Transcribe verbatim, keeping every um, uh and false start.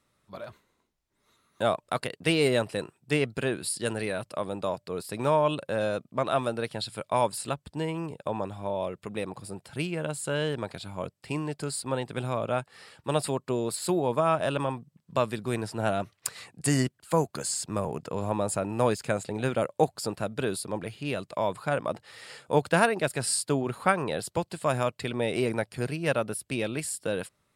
vad det är. Ja, okej. Okay. Det är egentligen det är brus genererat av en datorsignal. Eh, man använder det kanske för avslappning om man har problem att koncentrera sig. Man kanske har tinnitus som man inte vill höra. Man har svårt att sova eller man bara vill gå in i sån här deep focus mode. Och har man så här noise cancelling-lurar och sånt här brus så man blir helt avskärmad. Och det här är en ganska stor genre. Spotify har till och med egna kurerade spellistor